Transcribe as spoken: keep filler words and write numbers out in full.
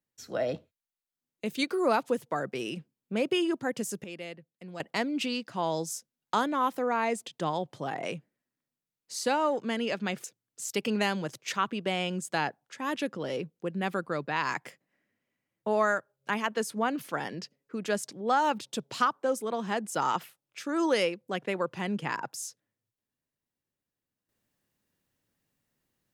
this way. If you grew up with Barbie, maybe you participated in what M G calls unauthorized doll play. So many of my f- sticking them with choppy bangs that tragically would never grow back. Or I had this one friend who just loved to pop those little heads off, truly like they were pen caps.